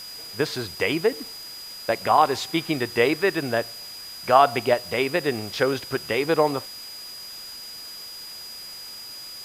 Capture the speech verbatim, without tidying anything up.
this is David? That God is speaking to David and that God begat David and chose to put David on the